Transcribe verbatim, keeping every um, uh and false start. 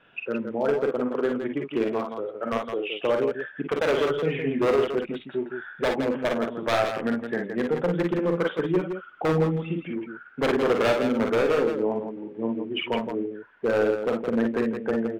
a memória, para não perdermos aquilo que é a nossa, a nossa história e passar as gerações vindouras para que isto de alguma forma se vá permanecendo. E então estamos aqui numa parceria com o município da Ribeira Brava, na Madeira, onde, onde o Visconde uh, também tem, tem